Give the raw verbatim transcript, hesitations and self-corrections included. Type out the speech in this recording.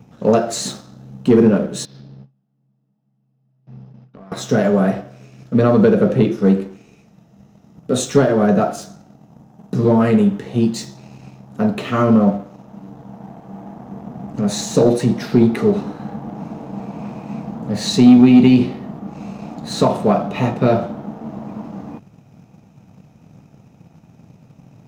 Let's give it a nose. Oh, straight away. I mean, I'm a bit of a peat freak, but straight away that's briny peat and caramel and a salty treacle, a seaweedy, soft white pepper.